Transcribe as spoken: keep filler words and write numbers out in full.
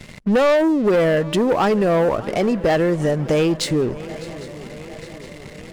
Nowhere do I know of any better than they two.